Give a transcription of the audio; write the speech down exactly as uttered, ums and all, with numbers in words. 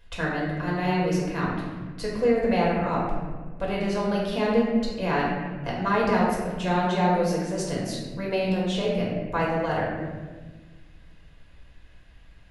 determined on Naomi's account to clear the matter up, but it is only candid to add that my doubts of John Jago's existence remained unshaken by the letter.